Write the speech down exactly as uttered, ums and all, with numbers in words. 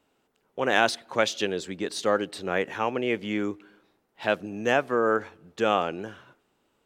I want to ask a question as we get started tonight. How many of you have never done